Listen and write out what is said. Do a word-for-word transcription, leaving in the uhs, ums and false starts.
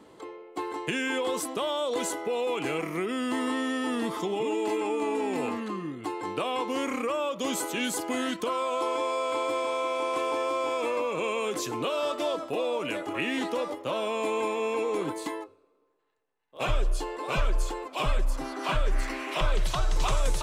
и осталось поле рыхло, дабы радость испытать, надо поле притоптать. Ать, ать, ать, ать, ать, ать.